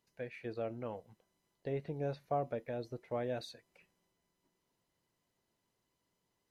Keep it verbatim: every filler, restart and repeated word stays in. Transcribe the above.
Species are known, dating as far back as the Triassic.